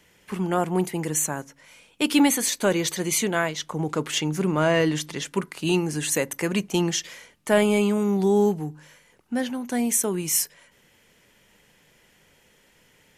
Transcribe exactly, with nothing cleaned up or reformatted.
Pormenor muito engraçado é que imensas histórias tradicionais, como o Capuchinho Vermelho, os Três Porquinhos, os Sete Cabritinhos, têm um lobo, mas não têm só isso.